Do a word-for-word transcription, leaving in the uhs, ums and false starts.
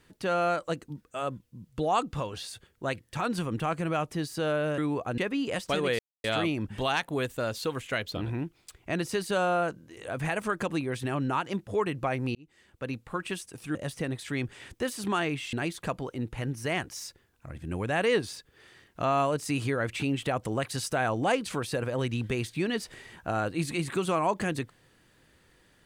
Uh, like uh, blog posts, like tons of them, talking about this uh, through a Chevy S ten By the way, Extreme. Uh, black with uh, silver stripes on mm-hmm. it. And it says, uh, I've had it for a couple of years now, not imported by me, but he purchased through S ten Extreme. This is my sh- nice couple in Penzance. I don't even know where that is. Uh, let's see here. I've changed out the Lexus-style lights for a set of L E D-based units. Uh, he goes on all kinds of